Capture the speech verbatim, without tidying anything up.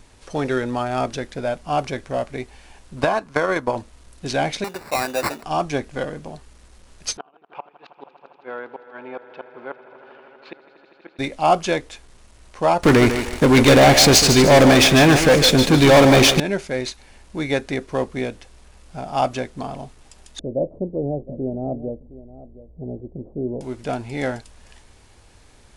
pointer in my object to that object property, that variable is actually defined as an object variable. It's not a copy variable or any other type of variable. The object property that we get access to the automation interface, and through the automation interface we get the appropriate uh, object model. So that simply has to be an object, and as you can see what we've done here